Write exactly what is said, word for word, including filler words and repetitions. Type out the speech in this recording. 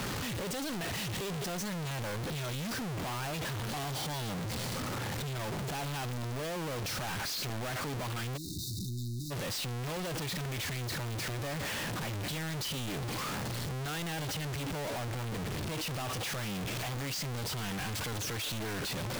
It doesn't matter. It doesn't matter. You know, you can buy a home, you know, that have railroad tracks directly behind you. This, you know that there's going to be trains going through there. I guarantee you, nine out of ten people are going to bitch about the train every single time after the first year or two.